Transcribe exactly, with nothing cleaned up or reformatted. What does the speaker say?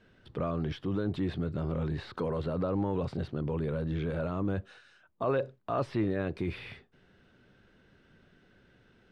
správni študenti, sme tam hrali skoro zadarmo, vlastne sme boli radi, že hráme, ale asi nejakých